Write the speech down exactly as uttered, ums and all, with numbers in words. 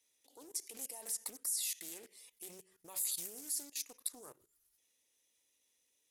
und illegales Glücksspiel in mafiösen Strukturen.